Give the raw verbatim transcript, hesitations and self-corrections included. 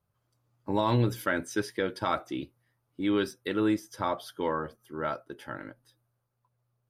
Along with Francesco Totti, he was Italy's top scorer throughout the tournament.